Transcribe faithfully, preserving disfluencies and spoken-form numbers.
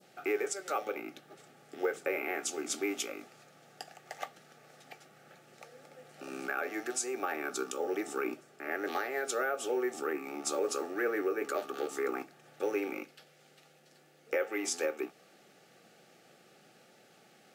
It is accompanied with a hands-free speech aid. Now you can see my hands are totally free, and my hands are absolutely free, so it's a really, really comfortable feeling. Believe me, every step that